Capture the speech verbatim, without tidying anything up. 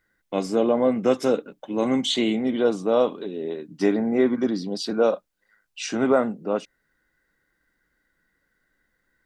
Pazarlamanın data kullanım şeyini biraz daha e, derinleyebiliriz. Mesela şunu ben daha